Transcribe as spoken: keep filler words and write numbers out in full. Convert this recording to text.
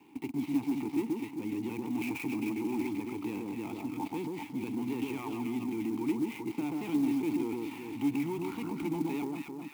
Le technicien à ses côtés, bah, il va directement chercher dans les bureaux juste à côté à la Fédération française, il va demander à Gérard Rouillet de l'épauler, et ça va faire une espèce de, de duo très complémentaire.